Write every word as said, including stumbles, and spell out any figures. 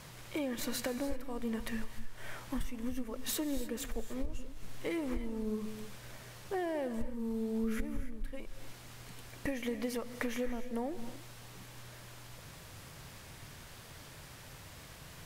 Et elle s'installe dans votre ordinateur. Ensuite, vous ouvrez Sony Vegas Pro onze et vous, et vous je vais vous montrer que je l'ai que je l'ai maintenant.